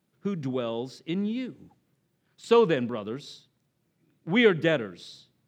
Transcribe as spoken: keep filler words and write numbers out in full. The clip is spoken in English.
who dwells in you. So then, brothers, we are debtors